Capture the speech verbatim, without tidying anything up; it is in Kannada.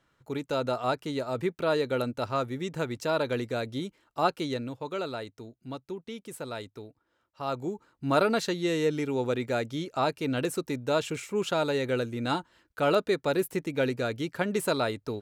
ಕುರಿತಾದ ಆಕೆಯ ಅಭಿಪ್ರಾಯಗಳಂತಹ ವಿವಿಧ ವಿಚಾರಗಳಿಗಾಗಿ ಆಕೆಯನ್ನು ಹೊಗಳಲಾಯಿತು ಮತ್ತು ಟೀಕಿಸಲಾಯಿತು, ಹಾಗೂ ಮರಣಶಯ್ಯೆಯಲ್ಲಿರುವವರಿಗಾಗಿ ಆಕೆ ನಡೆಸುತ್ತಿದ್ದ ಶುಶ್ರೂಷಾಲಯಗಳಲ್ಲಿನ ಕಳಪೆ ಪರಿಸ್ಥಿತಿಗಳಿಗಾಗಿ ಖಂಡಿಸಲಾಯಿತು.